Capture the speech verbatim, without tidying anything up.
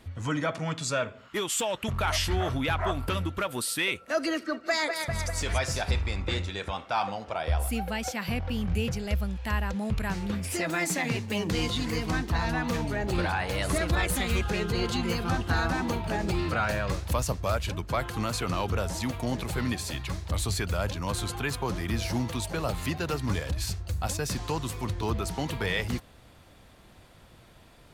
Eu vou ligar pro um oito zero. Eu solto o cachorro e apontando pra você. Eu grito perto. Você vai se arrepender de levantar a mão pra ela. Você vai se arrepender de levantar a mão pra mim. Você vai se arrepender de levantar a mão pra mim. Pra ela. Você vai se arrepender de levantar a mão pra mim. Pra ela. Faça parte do Pacto Nacional Brasil contra o Feminicídio. A sociedade e nossos três poderes juntos pela vida das mulheres. Acesse todos por todas ponto br.